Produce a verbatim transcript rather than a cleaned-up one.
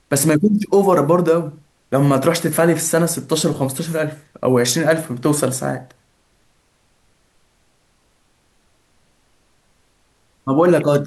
بس ما يكونش اوفر برضه قوي. لما ما تروحش تدفع لي في السنه ستاشر و15000 الف او عشرين الف بتوصل ساعات. ما بقول لك اه،